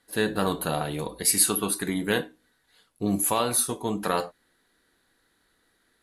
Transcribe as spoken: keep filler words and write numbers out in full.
da notaio e si sottoscrive un falso contratto